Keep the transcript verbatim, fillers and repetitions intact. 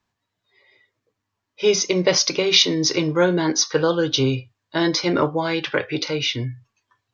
His investigations in Romance philology earned him a wide reputation.